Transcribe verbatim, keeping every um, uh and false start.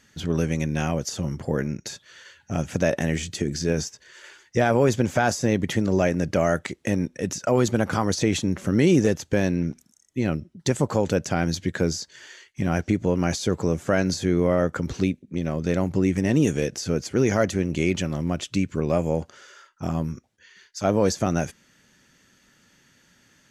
we're living in now, it's so important uh, for that energy to exist. Yeah, I've always been fascinated between the light and the dark. And it's always been a conversation for me that's been, you know, difficult at times because, you know, I have people in my circle of friends who are complete, you know, they don't believe in any of it. So it's really hard to engage on a much deeper level. Um, so I've always found that